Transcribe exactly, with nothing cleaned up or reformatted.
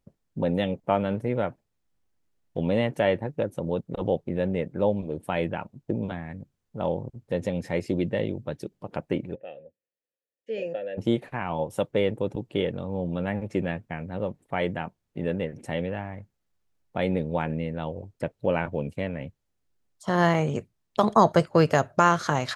เหมือนอย่างตอนนั้นที่แบบผมไม่แน่ใจถ้าเกิดสมมติระบบอินเทอร์เน็ตล่มหรือไฟดับขึ้นมาเนี่ยเราจะยังใช้ชีวิตได้อยู่ปัจจุปกติหรือเปล่านะจริง อย่างตอนนั้นที่ข่าวสเปนโปรตุเกสเนาะผมมานั่งจินตนาการถ้ากับไฟดับอินเทอร์เน็ตใช้ไม่ได้ไปหนึ่งวันนี่เราจะโกลาหลแค่ไหน ใช่ต้องออกไปคุยกับป้าขาย